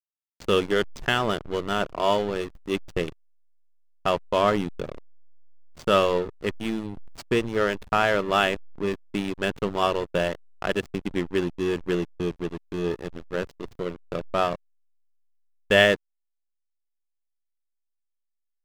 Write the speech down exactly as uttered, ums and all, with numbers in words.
So your talent will not always dictate how far you go. So if you spend your entire life with the mental model that I just need to be really good, really good, really good, and the rest will sort itself out, that